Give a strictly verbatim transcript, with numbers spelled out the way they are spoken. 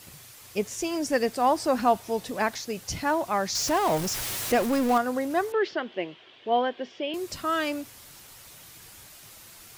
it seems that it's also helpful to actually tell ourselves that we want to remember something, while at the same time